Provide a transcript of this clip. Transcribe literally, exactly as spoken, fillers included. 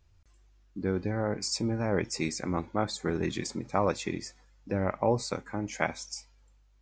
Though there are similarities among most religious mythologies, there are also contrasts.